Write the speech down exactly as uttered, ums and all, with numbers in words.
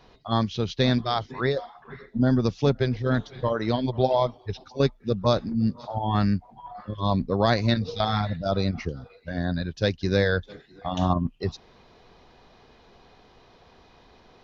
um, so stand by for it. Remember, the Flip Insurance is already on the blog. Just click the button on um, the right-hand side about insurance, and it'll take you there. Um, it's